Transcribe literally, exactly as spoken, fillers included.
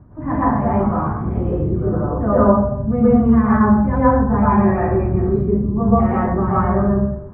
have sidewalks in A two O. So when you have just fire, we should look at violence